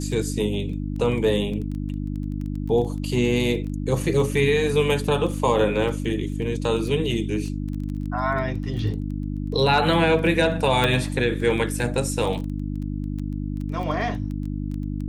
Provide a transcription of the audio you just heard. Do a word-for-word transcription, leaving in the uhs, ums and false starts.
assim, também. Porque eu, fi- eu fiz o mestrado fora, né? Eu fui, fui nos Estados Unidos. Ah, entendi. Lá não é obrigatório escrever uma dissertação. Não é?